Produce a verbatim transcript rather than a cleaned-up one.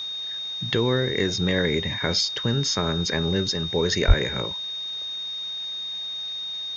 Doerr is married, has twin sons and lives in Boise, Idaho.